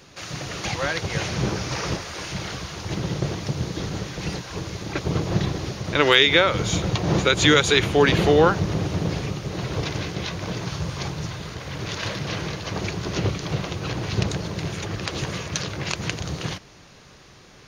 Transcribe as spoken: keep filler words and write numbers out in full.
We're out of here. And away he goes. So that's U S A forty-four.